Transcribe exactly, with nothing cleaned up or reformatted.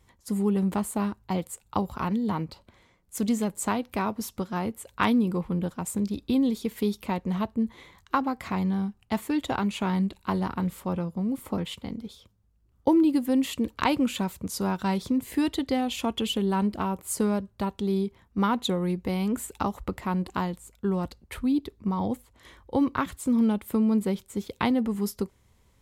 sowohl im Wasser als auch an Land. Zu dieser Zeit gab es bereits einige Hunderassen, die ähnliche Fähigkeiten hatten, aber keine erfüllte anscheinend alle Anforderungen vollständig. Um die gewünschten Eigenschaften zu erreichen, führte der schottische Landarzt Sir Dudley Marjoribanks, auch bekannt als Lord Tweedmouth, um achtzehnhundertfünfundsechzig eine bewusste